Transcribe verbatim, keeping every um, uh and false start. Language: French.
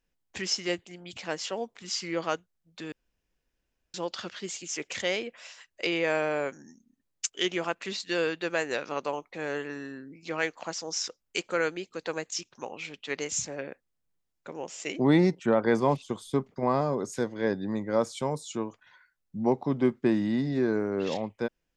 plus il y a de l'immigration, plus il y aura de entreprises qui se créent et euh, il y aura plus de, de manœuvres. Donc, euh, il y aura une croissance économique automatiquement. Je te laisse euh, commencer. Oui, tu as raison sur ce point. C'est vrai, l'immigration sur beaucoup de pays euh, en termes